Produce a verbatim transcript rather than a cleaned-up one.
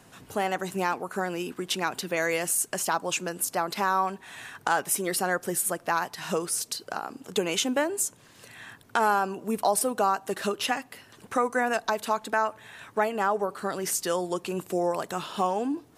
plan everything out. We're currently reaching out to various establishments downtown, uh, the senior center, places like that, to host um, donation bins. Um, we've also got the coat check program that I've talked about. Right now, we're currently still looking for like a home